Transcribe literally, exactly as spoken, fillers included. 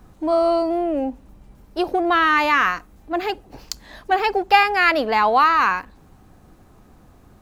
มึงอีคุณมายอ่ะมันให้มันให้กูแก้งานอีกแล้วว่า